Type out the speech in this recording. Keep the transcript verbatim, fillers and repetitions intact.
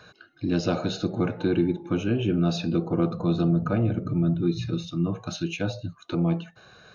Для захисту квартири від пожежі внаслідок короткого замикання рекомендується установка сучасних автоматів.